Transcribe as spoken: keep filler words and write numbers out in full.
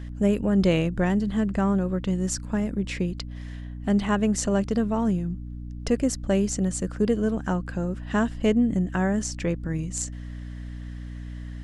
Late one day, Brandon had gone over to this quiet retreat, and having selected a volume, took his place in a secluded little alcove half hidden in arras draperies.